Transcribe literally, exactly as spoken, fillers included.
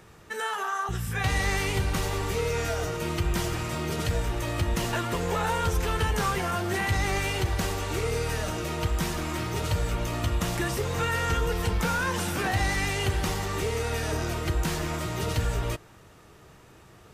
In the Hall of Fame, yeah. And the world's gonna know your name, yeah. Cause you burn with the brightest flame, yeah.